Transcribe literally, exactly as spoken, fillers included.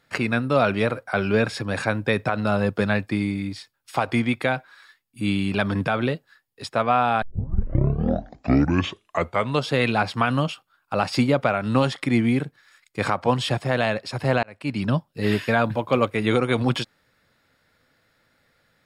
imaginando al ver, al ver semejante tanda de penaltis fatídica y lamentable, estaba atándose las manos a la silla para no escribir que Japón se hace el, se hace el harakiri, ¿no? Eh, que era un poco lo que yo creo que muchos